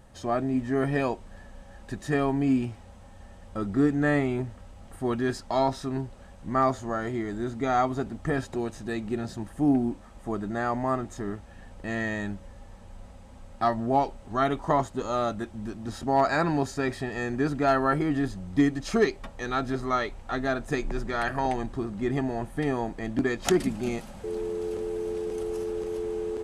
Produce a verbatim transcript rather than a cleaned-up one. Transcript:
So I need your help to tell me a good name for this awesome mouse right here. This guy, I was at the pet store today getting some food for the Now Monitor, and I walked right across the, uh, the, the the small animal section, and this guy right here just did the trick, and I just like I gotta take this guy home and put get him on film and do that trick again.